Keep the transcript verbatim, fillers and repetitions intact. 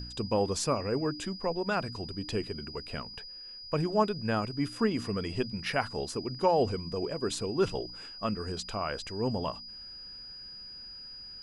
to Baldassare were too problematical to be taken into account, but he wanted now to be free from any hidden shackles that would gall him, though ever so little, under his ties to Romola.